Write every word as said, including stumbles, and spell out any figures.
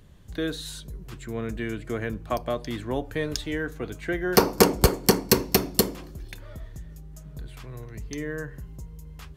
This, what you want to do is go ahead and pop out these roll pins here for the trigger. This one over here.